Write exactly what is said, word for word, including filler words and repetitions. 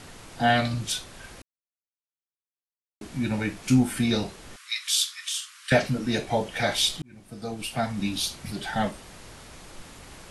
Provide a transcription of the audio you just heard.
and you know, we do feel it's it's definitely a podcast, you know, for those families that have